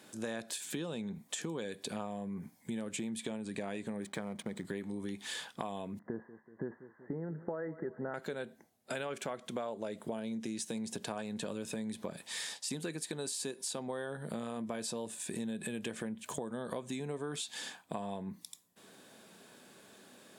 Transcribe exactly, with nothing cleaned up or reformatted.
that feeling to it. Um, you know, James Gunn is a guy you can always count on to make a great movie. Um, this, this seems like it's not going to, I know I've talked about like wanting these things to tie into other things, but it seems like it's going to sit somewhere uh, by itself in a, in a different corner of the universe. Um,